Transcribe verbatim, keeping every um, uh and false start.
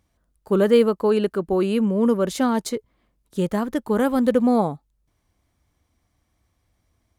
குலதெய்வ கோயிலுக்கு போயி மூணு வருஷம் ஆச்சு. ஏதாவது குறை வந்துடுமோ?